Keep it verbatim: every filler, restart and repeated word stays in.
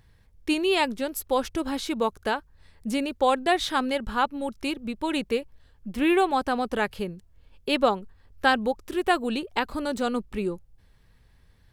তিনি একজন স্পষ্টভাষী বক্তা, যিনি পর্দার সামনের ভাবমূর্তির বিপরীতে দৃঢ় মতামত রাখেন এবং তাঁর বক্তৃতাগুলি এখনও জনপ্রিয়।